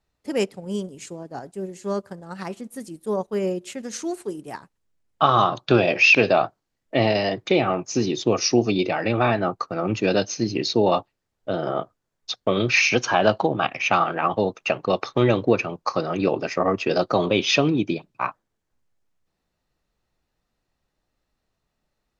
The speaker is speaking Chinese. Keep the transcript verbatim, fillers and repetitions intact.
特别同意你说的，就是说可能还是自己做会吃的舒服一点儿。啊，对，是的，呃，这样自己做舒服一点儿。另外呢，可能觉得自己做，呃，从食材的购买上，然后整个烹饪过程，可能有的时候觉得更卫生一点吧。